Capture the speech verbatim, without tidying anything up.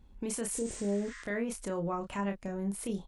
Missus Simpson very still while Kadok go and see.